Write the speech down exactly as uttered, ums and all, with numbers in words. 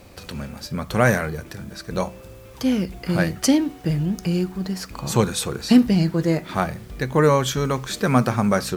だと思います。今トライアルでやってるんですけど、で、えーはい、全編英語ですか？そうですそうです。全編英語で、はい、でこれを収録してまた販売す